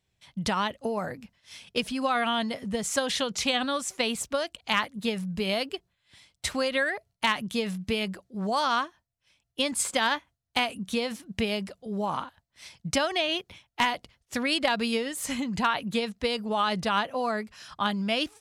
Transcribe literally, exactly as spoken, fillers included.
dot org. If you are on the social channels, Facebook at Give Big, Twitter at Give Big W A, Insta at Give Big W A. Donate at three w s dot give big w a dot org on May